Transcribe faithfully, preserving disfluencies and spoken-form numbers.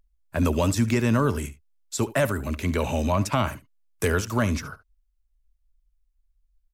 and the ones who get in early so everyone can go home on time. There's Grainger,